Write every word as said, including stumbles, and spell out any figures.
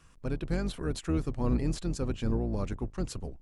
but it depends for its truth upon an instance of a general logical principle,